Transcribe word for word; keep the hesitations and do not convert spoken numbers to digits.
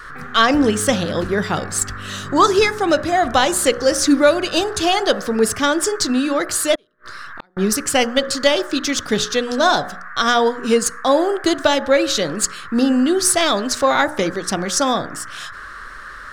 I'm Lisa Hale, your host. We'll hear from a pair of bicyclists who rode in tandem from Wisconsin to New York City. Our music segment today features Christian Love, how his own good vibrations mean new sounds for our favorite summer songs.